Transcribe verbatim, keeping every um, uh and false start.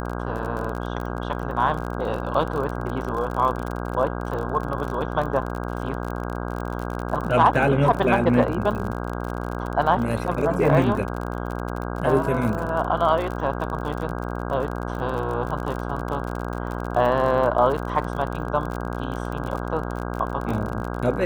بشكل عام. قريت روايات انجليزي وقريت عربي، قريت ويب نوفلز وقريت مانجا كتير. انا كنت عارف انك بتحب المانجا تقريبا. انا عارف انك بتحب المانجا. ايوه قريت مانجا. انا قريت اتاك اون تايتن، قريت هانتر اكس هانتر، قريت حاجه اسمها كينجدم، دي صيني اكتر اعتقد. طب